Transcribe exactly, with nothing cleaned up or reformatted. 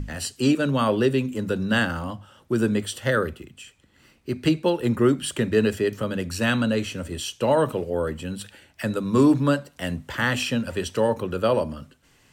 as even while living in the now with a mixed heritage. If people in groups can benefit from an examination of historical origins and the movement and passion of historical development,